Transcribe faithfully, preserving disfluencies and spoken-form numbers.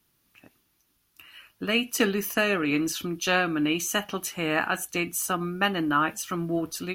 Later Lutherans from Germany settled here, as did some Mennonites from Waterloo.